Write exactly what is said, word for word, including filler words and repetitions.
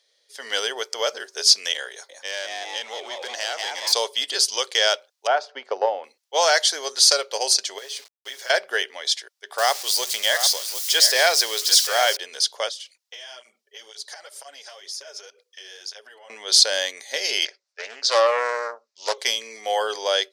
familiar with the weather that's in the area yeah. and, and, and what and we've what been having. having. And so if you just look at last week alone, well, actually, we'll just set up the whole situation. We've had great moisture. The crop was looking crop excellent, was looking just excellent. as it was just described as. in this question. And it was kind of funny how he says it, is everyone was saying, hey, things are looking more like